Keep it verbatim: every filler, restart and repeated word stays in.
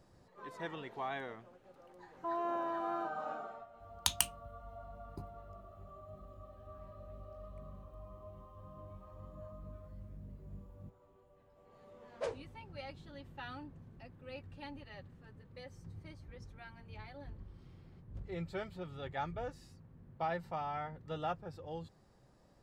It's Heavenly Choir. Do you think we actually found a great candidate for the best fish restaurant on the island? In terms of the gambas, by far, the Lab has also